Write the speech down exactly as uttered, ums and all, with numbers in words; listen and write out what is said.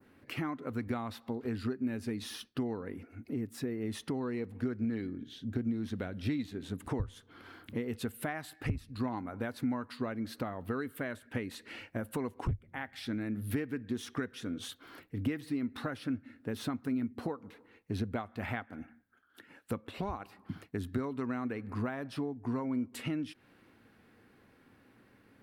account of the gospel is written as a story. It's a, a story of good news, good news about Jesus, of course. It's a fast-paced drama. That's Mark's writing style, very fast-paced, uh, full of quick action and vivid descriptions. It gives the impression that something important is about to happen. The plot is built around a gradual growing tension